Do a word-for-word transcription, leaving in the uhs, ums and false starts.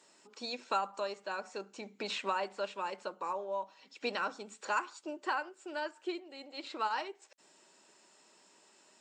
Stiefvater ist auch so typisch Schweizer, Schweizer Bauer. Ich bin auch ins Trachtentanzen als Kind in die Schweiz.